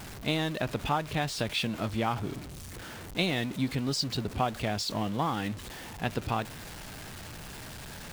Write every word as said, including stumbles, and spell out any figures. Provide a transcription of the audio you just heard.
and at the podcast section of Yahoo. And you can listen to the podcasts online at the pod